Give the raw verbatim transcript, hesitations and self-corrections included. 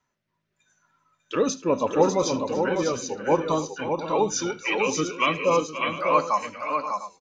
Tres plataformas intermedias soportan entre once y doce plantas en cada cama.